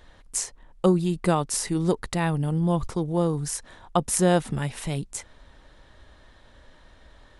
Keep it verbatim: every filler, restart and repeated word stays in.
O ye gods who look down on mortal woes, observe my fate.